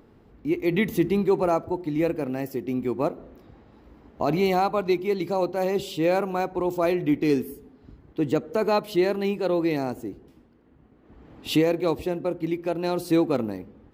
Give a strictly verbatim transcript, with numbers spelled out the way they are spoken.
ये edit setting के ऊपर आपको क्लियर करना है, सेटिंग के ऊपर। और ये यहाँ पर देखिए लिखा होता है शेयर माय प्रोफाइल डिटेल्स। तो जब तक आप शेयर नहीं करोगे, यहाँ से शेयर के ऑप्शन पर क्लिक करना है और सेव करना है।